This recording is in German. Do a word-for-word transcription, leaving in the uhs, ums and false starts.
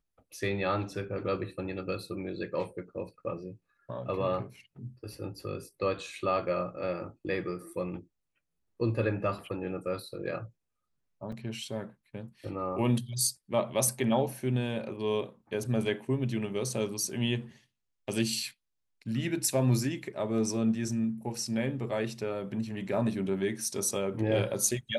zehn Jahren circa, glaube ich, von Universal Music aufgekauft quasi. Ah, okay, Aber okay. das sind so das Deutsch-Schlager-Label von unter dem Dach von Universal, ja. Okay, stark, okay. Genau. Und was, wa- was genau für eine, also erstmal sehr cool mit Universal, also es ist irgendwie, also ich liebe zwar Musik, aber so in diesem professionellen Bereich, da bin ich irgendwie gar nicht unterwegs, deshalb äh, Ja. erzähl